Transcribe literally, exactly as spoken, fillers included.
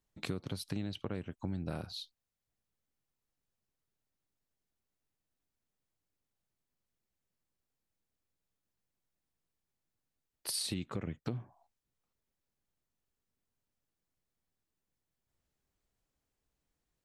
¿Qué otras tienes por ahí recomendadas? Sí, correcto.